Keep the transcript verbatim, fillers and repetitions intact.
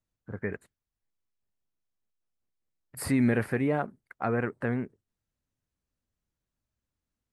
¿Prefieres? Sí, me refería, a ver, también